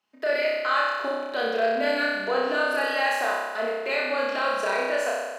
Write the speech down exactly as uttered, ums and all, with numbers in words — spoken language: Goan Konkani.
तरेन आज खूब तंत्रज्ञानांत बदलाव जाल्ले आसा आनी ते बदलाव जायत आसात.